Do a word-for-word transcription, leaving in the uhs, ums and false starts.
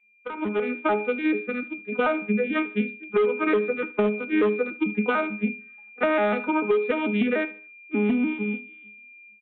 Proprio per il fatto di essere tutti quanti degli artisti, proprio per essere il fatto di essere tutti quanti, eh, come possiamo dire, mm,